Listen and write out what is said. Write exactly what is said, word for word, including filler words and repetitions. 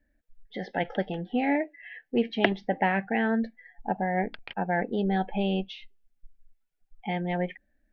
just by clicking here. We've changed the background of our of our email page, and now we've